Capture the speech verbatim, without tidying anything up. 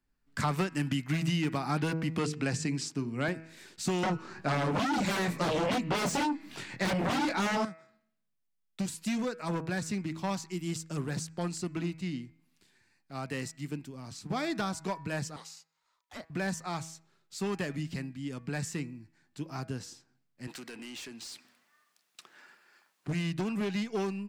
covet and be greedy about other people's blessings too, right? So uh, we have a unique blessing, and we are to steward our blessing because it is a responsibility uh, that is given to us. Why does God bless us? God bless us so that we can be a blessing to others and to the nations. We don't really own